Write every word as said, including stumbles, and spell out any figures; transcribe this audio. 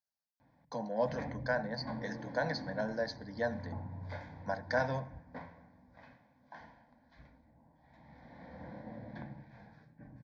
Como otros tucanes, el tucán esmeralda es brillante, marcado